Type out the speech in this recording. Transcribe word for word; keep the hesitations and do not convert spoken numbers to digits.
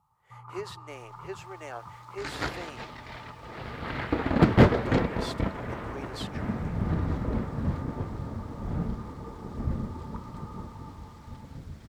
His name, his renown, his fame, the deepest and greatest joy.